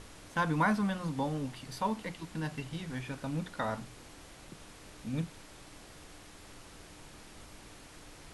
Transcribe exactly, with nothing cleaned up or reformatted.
Sabe, o mais ou menos bom, o que, só o que aquilo que não é terrível já tá muito caro. Muito